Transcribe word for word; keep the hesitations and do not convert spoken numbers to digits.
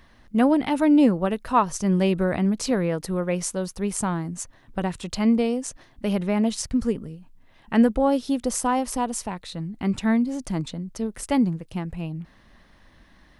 No one ever knew what it cost in labor and material to erase those three signs, but after ten days they had vanished completely, and the boy heaved a sigh of satisfaction and turned his attention to extending the campaign.